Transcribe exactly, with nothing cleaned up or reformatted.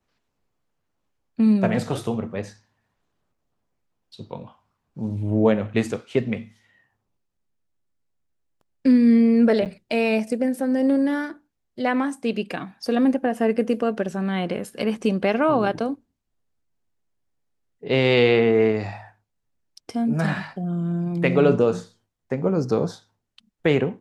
También es Mm, costumbre, pues, supongo. Bueno, listo, hit me. mm, vale, eh, estoy pensando en una, la más típica, solamente para saber qué tipo de persona eres. ¿Eres team perro o Uh, gato? eh, Chan, chan, nah, tengo los chan. dos. Tengo los dos, pero